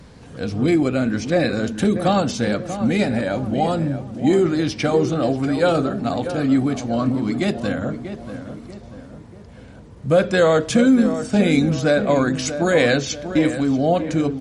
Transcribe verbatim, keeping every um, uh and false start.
As we would understand it, there's two concepts men have. One usually is chosen over the other, and I'll tell you which one when we get there. But there are two things that are expressed if we want to